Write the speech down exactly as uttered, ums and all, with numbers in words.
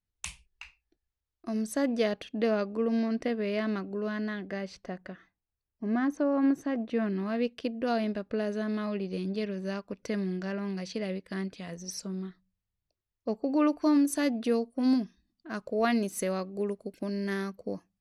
Omusajja atudde waggulu mu ntebe ey'amagulu ana aga kitaka. Mu maaso w'omusajja ono wabikkiddwawo empapula z'amawulire enjeru z'akutte mu ngalo nga kirabika nti azisoma. Okugulu kw'omusajja okumu akuwanise waggulu ku kunnaakwo.